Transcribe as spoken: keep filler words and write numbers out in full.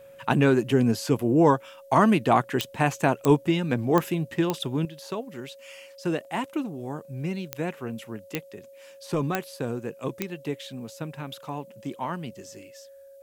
I know that during the Civil War, Army doctors passed out opium and morphine pills to wounded soldiers, so that after the war, many veterans were addicted, so much so that opiate addiction was sometimes called the Army disease.